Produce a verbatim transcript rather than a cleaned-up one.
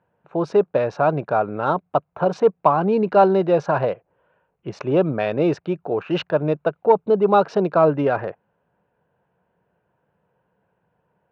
वो से पैसा निकालना पत्थर से पानी निकालने जैसा है, इसलिए मैंने इसकी कोशिश करने तक को अपने दिमाग से निकाल दिया है।